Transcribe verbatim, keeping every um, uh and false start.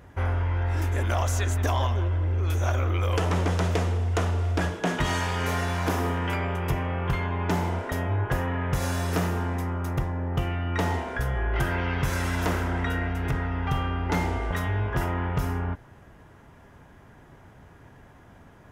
Et non, c'est dans l'eau.